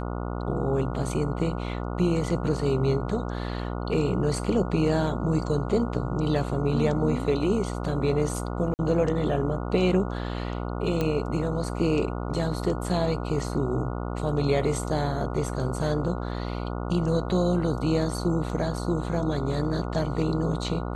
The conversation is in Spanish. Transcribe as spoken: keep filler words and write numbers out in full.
o el paciente pide ese procedimiento, eh, no es que lo pida muy contento, ni la familia muy feliz, también es con un dolor en el alma, pero eh, digamos que ya usted sabe que su familiar está descansando y no todos los días sufra, sufra mañana, tarde y noche